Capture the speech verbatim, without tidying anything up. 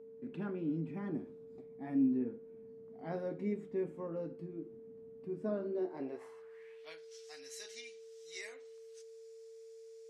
coming in China, and uh, as a gift for the two, two thousand thirty year.